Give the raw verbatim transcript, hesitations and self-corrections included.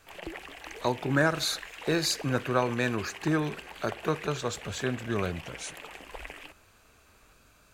El comerç és naturalment hostil a totes les passions violentes.